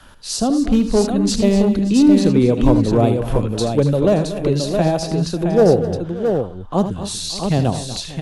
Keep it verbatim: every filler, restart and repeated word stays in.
Some people can stand easily upon the right foot when the left is fast into the wall. Others cannot.